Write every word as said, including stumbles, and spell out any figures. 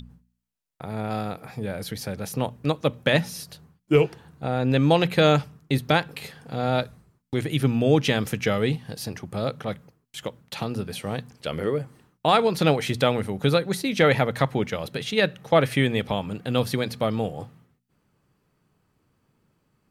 Uh, yeah, as we said, that's not, not the best. Nope. Uh, and then Monica is back uh, with even more jam for Joey at Central Perk. Like, she's got tons of this, right? Jam everywhere. I want to know what she's done with it all, because like, we see Joey have a couple of jars, but she had quite a few in the apartment and obviously went to buy more.